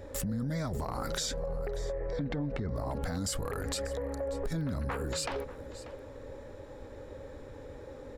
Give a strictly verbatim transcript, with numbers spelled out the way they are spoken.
from your mailbox. And don't give out passwords, PIN numbers,